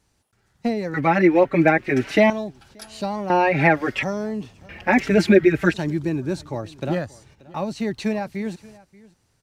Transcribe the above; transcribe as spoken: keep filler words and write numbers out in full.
Hey everybody, welcome back to the channel. Sean and I have returned. Actually, this may be the first time you've been to this course, but yes. I, I was here two and a half years ago.